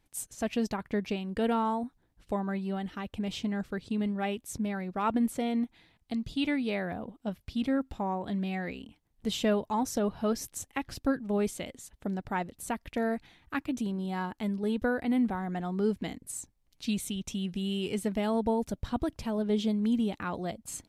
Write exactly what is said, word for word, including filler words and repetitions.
such as Doctor Jane Goodall, former U N High Commissioner for Human Rights Mary Robinson, and Peter Yarrow of Peter, Paul, and Mary. The show also hosts expert voices from the private sector, academia, and labor and environmental movements. G C T V is available to public television media outlets